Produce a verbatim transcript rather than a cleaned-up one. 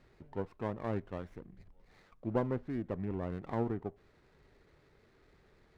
koskaan aikaisemmin. Kuvamme siitä, millainen aurinko